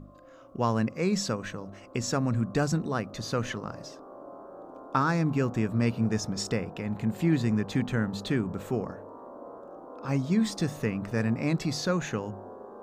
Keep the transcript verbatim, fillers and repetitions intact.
while an asocial is someone who doesn't like to socialize. I am guilty of making this mistake and confusing the two terms too before. I used to think that an antisocial